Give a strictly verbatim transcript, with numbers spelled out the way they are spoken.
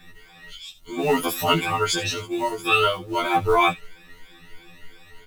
more of the fun conversations, more of the what I brought